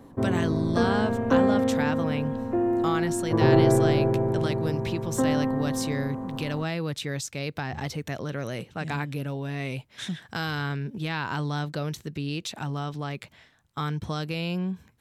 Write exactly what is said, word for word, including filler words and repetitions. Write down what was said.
But I love, I love traveling. Honestly, that is like, like when people say like, what's your getaway? What's your escape? I, I take that literally. Like yeah. I get away. um, yeah, I love going to the beach. I love like unplugging.